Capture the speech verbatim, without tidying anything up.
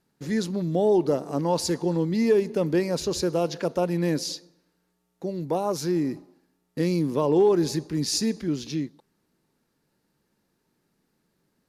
O ativismo molda a nossa economia e também a sociedade catarinense, com base em valores e princípios de